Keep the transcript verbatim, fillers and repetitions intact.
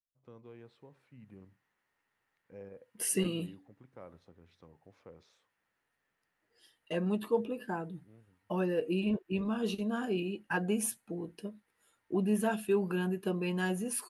Tratando aí a sua filha. É, é Sim, meio complicado essa questão, eu confesso. é muito complicado. Uhum. Olha, e imagina aí a disputa, o desafio grande também nas